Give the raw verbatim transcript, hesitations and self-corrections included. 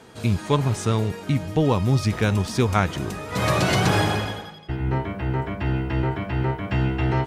informação e boa música no seu rádio.